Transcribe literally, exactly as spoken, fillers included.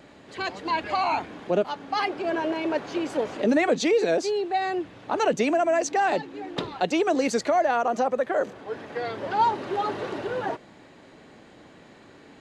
touch my car. What if? I'll bind you in the name of Jesus. In the name of Jesus? Demon. I'm not a demon. I'm a nice guy. No, you're not. A demon leaves his card out on top of the curb. Where'd you go? No, you want to do it.